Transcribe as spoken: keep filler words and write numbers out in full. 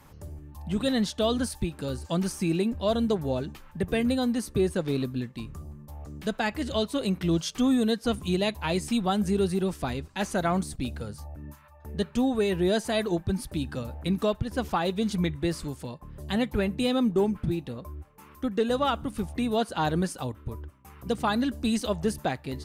You can install the speakers on the ceiling or on the wall depending on the space availability. The package also includes two units of E L A C I C one zero zero five as surround speakers. The two-way rear side open speaker incorporates a five inch mid-bass woofer and a twenty millimeter dome tweeter to deliver up to fifty watts R M S output. The final piece of this package